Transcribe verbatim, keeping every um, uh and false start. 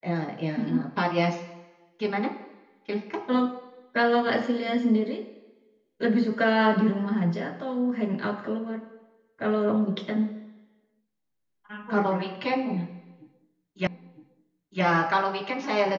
Eh, yang Mm-mm. varias gimana? Silahkan. Kalau kalau Kak Silia sendiri lebih suka di rumah aja atau hangout keluar kalau long weekend? Kalau weekend, ya, ya kalau weekend saya